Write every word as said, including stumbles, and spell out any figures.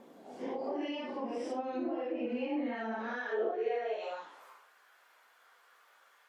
Oye, porque son muy bien, nada más, los días de